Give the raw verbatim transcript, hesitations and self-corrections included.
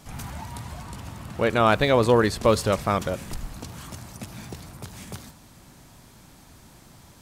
Wait, no, I think I was already supposed to have found it.